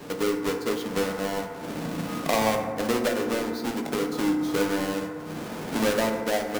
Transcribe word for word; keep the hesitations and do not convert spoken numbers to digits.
a great rotation going on. Um, and they got a young receiver core too, so man, you know, that, that